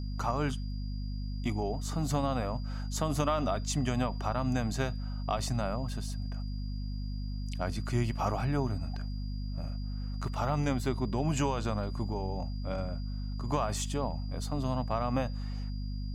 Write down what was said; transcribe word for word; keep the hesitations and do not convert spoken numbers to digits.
가을이고 선선하네요. 선선한 아침 저녁 바람 냄새 아시나요? 하셨습니다. 아직 그 얘기 바로 하려고 그랬는데 예. 그 바람 냄새 그거 너무 좋아하잖아요. 그거 예. 그거 아시죠? 예. 선선한 바람에